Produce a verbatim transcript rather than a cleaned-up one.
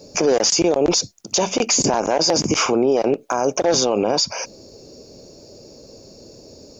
Creacions ja fixades es difonien a altres zones